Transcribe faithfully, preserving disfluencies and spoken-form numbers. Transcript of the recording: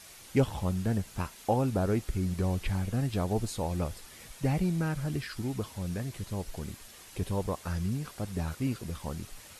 یا خواندن فعال برای پیدا کردن جواب سوالات. در این مرحله شروع به خواندن کتاب کنید. کتاب را عمیق و دقیق بخوانید.